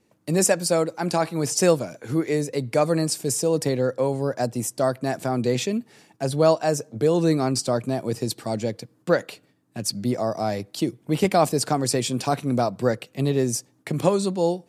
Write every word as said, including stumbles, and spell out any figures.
In this episode, I'm talking with Silva, who is a governance facilitator over at the StarkNet Foundation, as well as building on StarkNet with his project Briq. That's B R I Q. We kick off this conversation talking about Briq, and it is composable